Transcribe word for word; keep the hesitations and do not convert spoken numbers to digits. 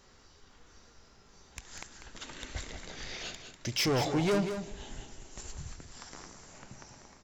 Ты чё, охуел?